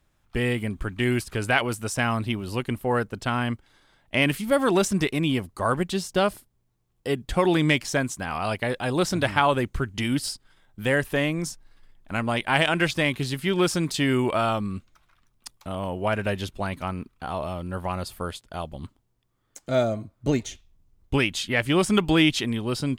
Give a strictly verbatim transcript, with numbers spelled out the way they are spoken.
big and produced because that was the sound he was looking for at the time. And if you've ever listened to any of Garbage's stuff, it totally makes sense now. I like I, I listen mm-hmm. to how they produce their things, and I'm like, I understand, because if you listen to um oh why did I just blank on uh, Nirvana's first album? Um, Bleach. Bleach. Yeah, if you listen to Bleach and you listen